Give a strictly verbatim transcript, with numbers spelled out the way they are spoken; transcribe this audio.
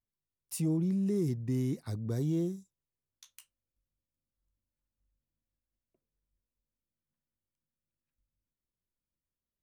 ti orílẹ̀-èdè àgbáyé.